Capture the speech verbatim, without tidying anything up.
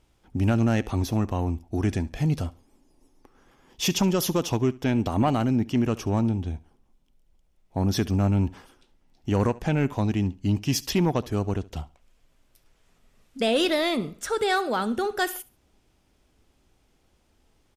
미나 누나의 방송을 봐온 오래된 팬이다. 시청자 수가 적을 땐 나만 아는 느낌이라 좋았는데 어느새 누나는 여러 팬을 거느린 인기 스트리머가 되어버렸다. 내일은 초대형 왕돈가스